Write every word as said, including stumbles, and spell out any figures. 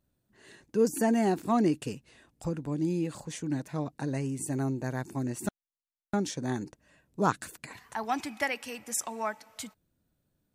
دو زن افغانی که قربانی خشونت‌ها علیه زنان در افغانستان شدند وقف کرد. I want to dedicate this award to